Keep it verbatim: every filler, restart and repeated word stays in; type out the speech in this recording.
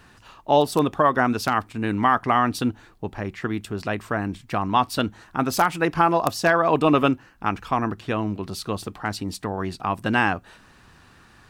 Also on the programme this afternoon, Mark Lawrenson will pay tribute to his late friend John Motson, and the Saturday panel of Sarah O'Donovan and Conor McKeown will discuss the pressing stories of the now.